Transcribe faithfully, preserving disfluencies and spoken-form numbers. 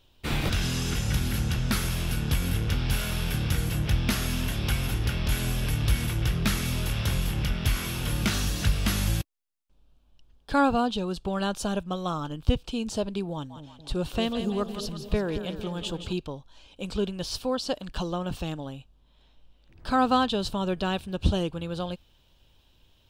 Caravaggio was born outside of Milan in fifteen seventy-one to a family who worked for some very influential people, including the Sforza and Colonna family. Caravaggio's father died from the plague when he was only